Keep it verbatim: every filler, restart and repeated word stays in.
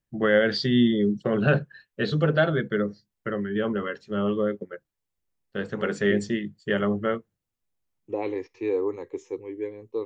Voy a ver si son las... Es súper tarde, pero, pero me dio hambre, a ver si me hago algo de comer. Entonces, ¿te parece Ok, bien si, si hablamos luego? dale, sí, de una, que esté muy bien entonces.